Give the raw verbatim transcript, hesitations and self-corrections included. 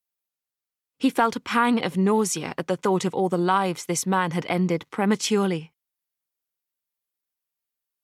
He felt a pang of nausea at the thought of all the lives this man had ended prematurely.